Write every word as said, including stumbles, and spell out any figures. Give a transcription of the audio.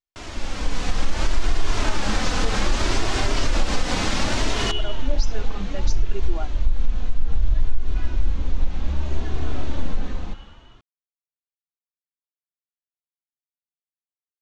Pròpies del context ritual.